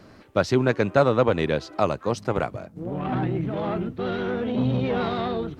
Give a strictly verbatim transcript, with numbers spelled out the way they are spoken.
Va ser una cantada d'havaneres a la Costa Brava. Quan jo en tenia els